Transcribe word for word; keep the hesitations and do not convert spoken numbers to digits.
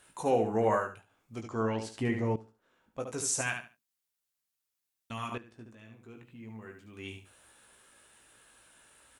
Cole roared. The girls giggled, but the sat nodded to them good-humoredly.